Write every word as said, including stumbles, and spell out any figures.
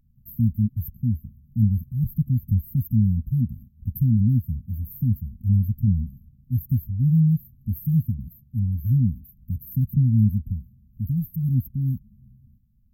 Something is crucial, and with obstacles consistently impending, determination is essential in overcoming them. It's this willingness, decisiveness, and resilience that sets me apart. Is that starting spirit